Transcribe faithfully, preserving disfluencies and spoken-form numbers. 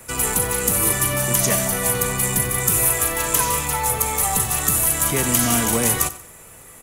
The devil. Get in my way.